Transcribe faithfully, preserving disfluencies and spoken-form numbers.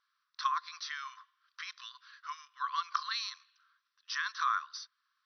talking to people who were unclean, Gentiles.